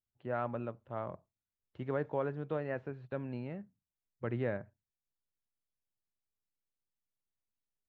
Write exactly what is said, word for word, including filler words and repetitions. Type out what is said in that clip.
क्या मतलब था। ठीक है भाई, कॉलेज में तो ऐसा सिस्टम नहीं है। बढ़िया है।